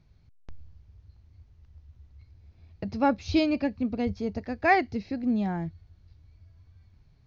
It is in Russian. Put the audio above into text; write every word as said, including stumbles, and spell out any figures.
Это вообще никак не пройти. Это какая-то фигня.